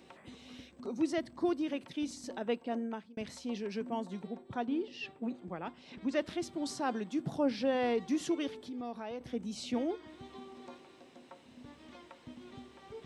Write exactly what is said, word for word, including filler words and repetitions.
Vous êtes co-directrice avec Anne-Marie Mercier, je, je pense, du groupe Pralige. Oui, voilà. Vous êtes responsable du projet Du sourire qui mord à être édition.